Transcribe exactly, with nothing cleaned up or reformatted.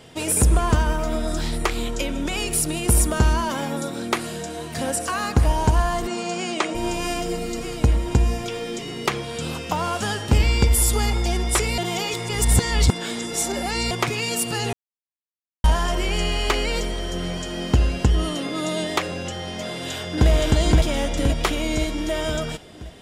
We smile, it makes me smile, 'cause I got it. All the pain, sweat, and tears, say a piece, but I got it. Ooh. Man, look at the kid now.